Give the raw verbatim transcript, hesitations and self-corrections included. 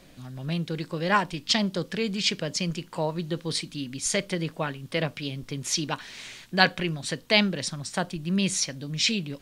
Al momento ricoverati centotredici pazienti Covid positivi, sette dei quali in terapia intensiva. Dal primo settembre sono stati dimessi a domicilio